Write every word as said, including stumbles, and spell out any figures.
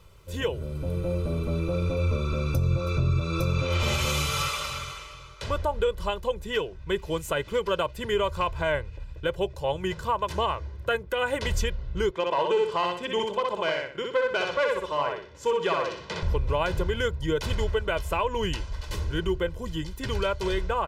เที่ยวเมื่อต้องเดินทางท่องเที่ยวไม่ควรใส่เครื่องประดับที่มีราคาแพงและพกของมีค่ามากๆแต่งกายให้มิดชิดเลือกกระเป๋าเดินทางที่ดูธรรมะทแมงหรือเป็นแบบเป้สะพายส่วนใหญ่คนร้ายจะไม่เลือกเหยื่อที่ดูเป็นแบบสาวลุยหรือดูเป็นผู้หญิงที่ดูแลตัวเองได้